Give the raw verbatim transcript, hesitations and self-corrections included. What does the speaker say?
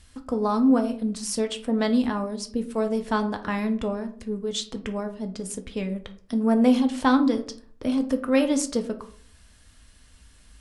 walk a long way and to search for many hours before they found the iron door through which the dwarf had disappeared. And when they had found it, they had the greatest difficulty